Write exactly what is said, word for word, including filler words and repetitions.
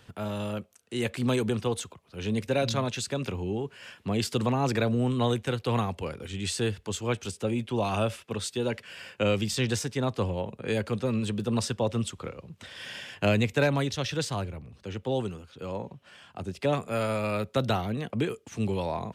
jaký mají objem toho cukru. Takže některé třeba na českém trhu mají sto dvanáct gramů na litr toho nápoje. Takže když si posluchač představí tu láhev prostě, tak víc než desetina toho, jako ten, že by tam nasypal ten cukr. Jo. Některé mají třeba šedesát gramů, takže polovinu. Tak, jo. A teďka ta daň, aby fungovala,